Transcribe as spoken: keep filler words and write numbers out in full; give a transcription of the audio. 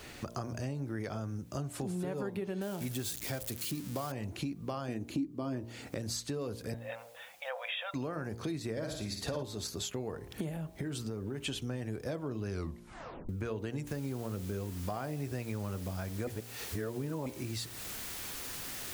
I'm angry. I'm unfulfilled. Never get enough. You just have to keep buying, keep buying, keep buying, and still it's... And, and, you know, we should learn. Ecclesiastes tells us the story. Yeah. Here's the richest man who ever lived. Build anything you want to build. Buy anything you want to buy. Go here. We know he's...